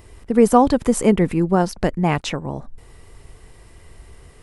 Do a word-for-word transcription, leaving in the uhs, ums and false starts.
The result of this interview was but natural.